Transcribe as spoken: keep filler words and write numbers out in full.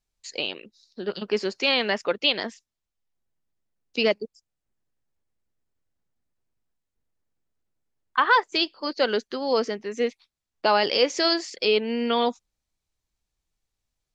em, lo, lo que sostienen las cortinas. Fíjate. Ajá, sí, justo los tubos. Entonces, cabal, esos eh, no.